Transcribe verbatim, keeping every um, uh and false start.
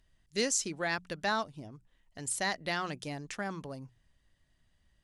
This he wrapped about him, and sat down again trembling.